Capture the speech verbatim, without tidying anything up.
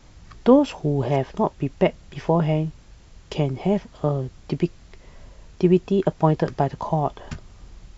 those who have not prepared beforehand can have a deputy appointed by the court